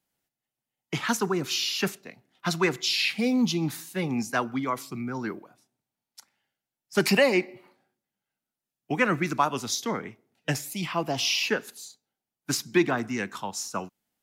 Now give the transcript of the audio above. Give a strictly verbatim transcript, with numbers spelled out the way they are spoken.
It has a way of shifting, has a way of changing things that we are familiar with. So today, we're going to read the Bible as a story and see how that shifts this big idea called salvation.